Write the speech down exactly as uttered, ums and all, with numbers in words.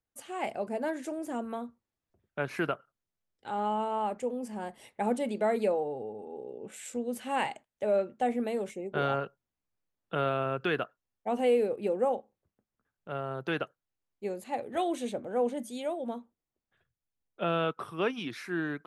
菜，OK，那是中餐吗？呃，是的。啊，中餐，然后这里边儿有蔬菜，呃，但是没有水果，呃呃，对的。然后它也有有肉，呃，对的。有菜，肉是什么肉？是鸡肉吗？呃，可以是